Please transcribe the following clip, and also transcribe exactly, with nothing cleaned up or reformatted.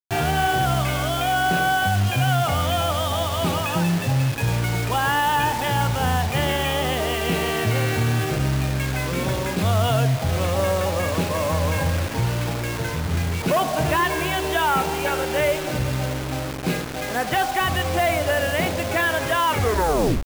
I just got to tell you that it ain't the kind of job